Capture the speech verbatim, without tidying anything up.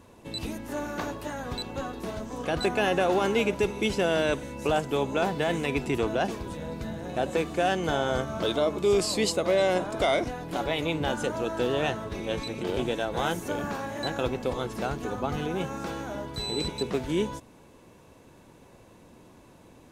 Katakan ada one ni kita pitch uh, plus dua belas dan negatif dua belas. Katakan uh, kalau dah apa tu switch tak payah tukar ke? Tak payah, ini nak set throttle je kan. Gas kita tiga dah on. Dan kalau kita on sekarang terbang heli ni. Jadi kita pergi